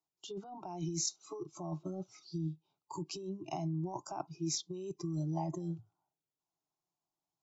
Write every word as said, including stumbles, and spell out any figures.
Driven by his food for worth he cooking and walked up his way to a ladder.